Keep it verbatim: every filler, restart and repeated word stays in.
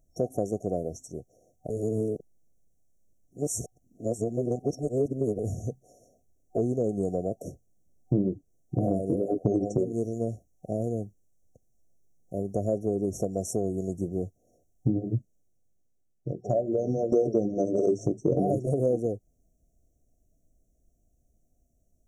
çok fazla kolaylaştırıyor. Ee, nasıl? Nasıl onunla bırakmak bilmiyorum. Oyun oynayamamak. Hı. Yani onun yerine aynen. Yani daha böyle işte masa oyunu gibi. Hı. Tam V M D'ye dönmen gerekiyor. Aynen öyle.